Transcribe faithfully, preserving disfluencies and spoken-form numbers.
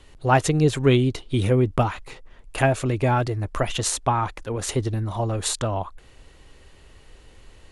Lighting his reed, he hurried back, carefully guarding the precious spark that was hidden in the hollow stalk.